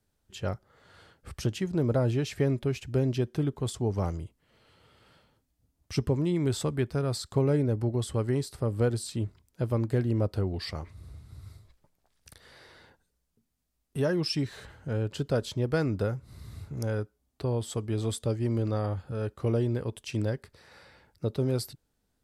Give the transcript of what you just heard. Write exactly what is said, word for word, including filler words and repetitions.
W przeciwnym razie świętość będzie tylko słowami. Przypomnijmy sobie teraz kolejne błogosławieństwa w wersji Ewangelii Mateusza. Ja już ich czytać nie będę, to sobie zostawimy na kolejny odcinek. Natomiast